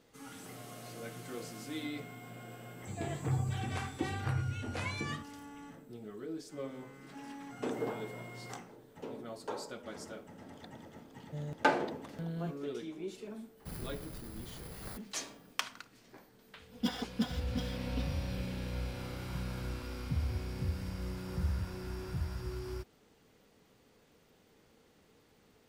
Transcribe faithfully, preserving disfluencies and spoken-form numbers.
So that controls the Z. You can go really slow, really fast. You can also go step by step. Like really the T V cool show? Like the T V show.